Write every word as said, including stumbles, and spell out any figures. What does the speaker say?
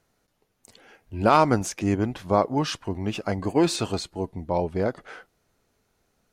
Namensgebend war ursprünglich ein größeres Brückenbauwerk.